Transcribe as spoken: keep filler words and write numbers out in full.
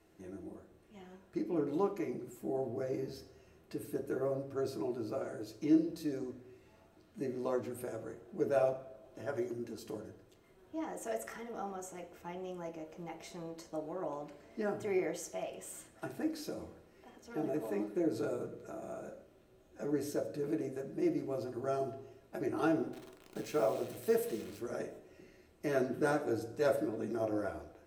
anymore. Yeah. People are looking for ways to fit their own personal desires into the larger fabric without having them distorted. Yeah, so it's kind of almost like finding like a connection to the world yeah. through your space. I think so. That's really and I cool. think there's a, uh, a receptivity that maybe wasn't around. I mean, I'm a child of the fifties, right? And that was definitely not around.